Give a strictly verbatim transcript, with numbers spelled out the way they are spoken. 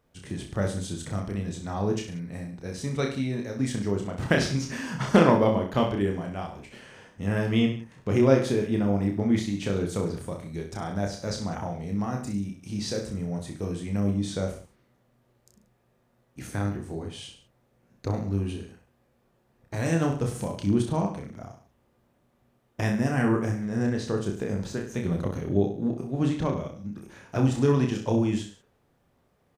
his presence, his company, and his knowledge, and, and it seems like he at least enjoys my presence. I don't know about my company and my knowledge. You know what I mean? But he likes it, you know, when he when we see each other, it's always a fucking good time. That's that's my homie. And Monty, he said to me once, he goes, you know, Yusef, you found your voice. Don't lose it. And I didn't know what the fuck he was talking about. And then I and then it starts to th- I'm thinking like, okay, well, what was he talking about? I was literally just always